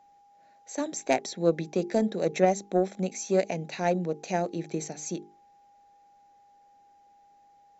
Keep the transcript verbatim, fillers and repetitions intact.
some steps will be taken to address both next year and time will tell if they succeed